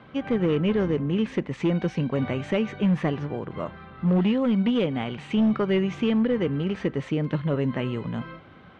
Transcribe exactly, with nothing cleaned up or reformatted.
siete de enero de mil setecientos cincuenta y seis en Salzburgo. Murió en Viena el cinco de diciembre de mil setecientos noventa y uno.